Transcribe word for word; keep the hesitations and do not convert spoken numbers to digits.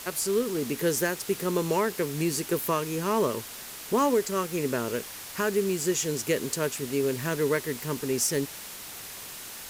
Absolutely, because that's become a mark of Music of Foggy Hollow. While we're talking about it, how do musicians get in touch with you, and how do record companies send